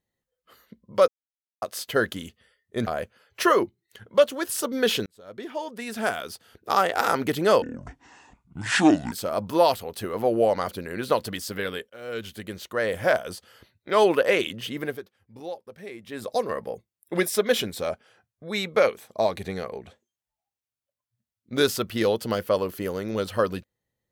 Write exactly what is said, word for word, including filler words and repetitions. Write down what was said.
But that's turkey, in I. True, but with submission, sir, behold these hairs. I am getting old. Surely, sir, a blot or two of a warm afternoon is not to be severely urged against grey hairs. Old age, even if it blot the page, is honourable. With submission, sir, we both are getting old. This appeal to my fellow feeling was hardly